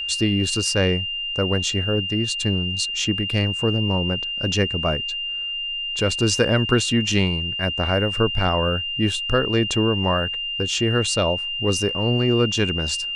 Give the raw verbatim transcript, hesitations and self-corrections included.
She used to say that when she heard these tunes, she became for the moment a Jacobite, just as the Empress Eugenie, at the height of her power, used pertly to remark that she herself was the only legitimist